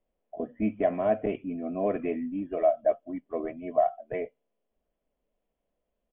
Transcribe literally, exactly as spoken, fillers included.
così chiamate in onore dell'isola da cui proveniva re